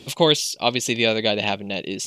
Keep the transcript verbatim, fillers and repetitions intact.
Of course, obviously the other guy they have in net is